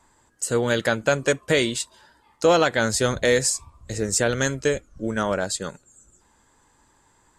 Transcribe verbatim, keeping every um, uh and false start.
Según el cantante Page, toda la canción es, esencialmente, una oración.